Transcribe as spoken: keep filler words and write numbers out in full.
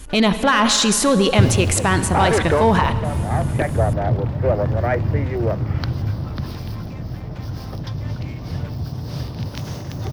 In a flash, she saw the empty expanse of ice before her. I'll check on that with Phil, and when I see you... Um